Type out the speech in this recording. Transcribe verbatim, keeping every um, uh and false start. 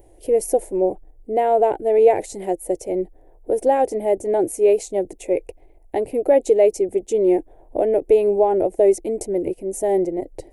She was sophomore, now that the reaction had set in, was loud in her denunciation of the trick, and congratulated Virginia on not being one of those intimately concerned in it.